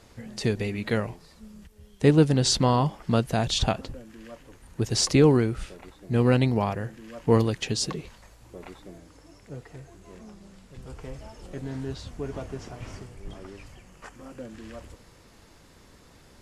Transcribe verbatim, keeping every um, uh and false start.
to a baby girl. They live in a small, mud-thatched hut with a steel roof, no running water or electricity. Okay. Okay. And then this, what about this house here?